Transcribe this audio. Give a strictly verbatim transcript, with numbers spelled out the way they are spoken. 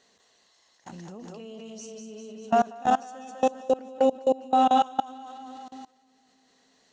Lo que es acaso por poco